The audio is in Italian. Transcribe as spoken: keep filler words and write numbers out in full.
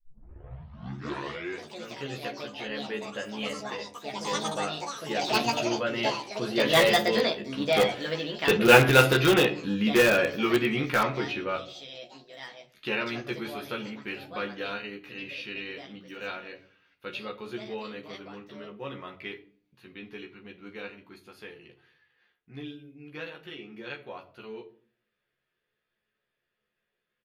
Perché si accorgerebbe da niente che sia giovane così a durante la stagione l'idea lo vedevi in campo. Cioè, durante la stagione l'idea lo vedevi in campo e diceva chiaramente questo sta lì per sbagliare, crescere, migliorare. Faceva cose buone, cose molto meno buone, ma anche semplicemente le prime due gare di questa serie. Nel, in gara tre, in gara quattro